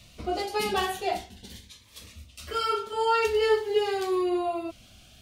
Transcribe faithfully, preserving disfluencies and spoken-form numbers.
Put it in my basket. Good boy, Blue Blue.